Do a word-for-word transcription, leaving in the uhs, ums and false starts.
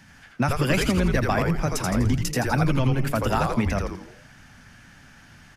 Nach Berechnungen der beiden Parteien liegt der angenommene Quadratmeter